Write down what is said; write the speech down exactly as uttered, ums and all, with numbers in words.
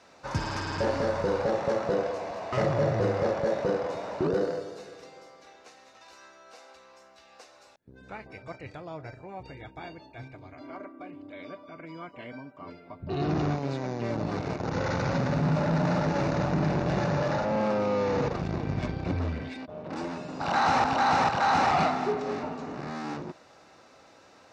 Kaikki kotitalouden ruoka- ja päivittäistavaratarpeen teille tarjoaa Teemon kauppa.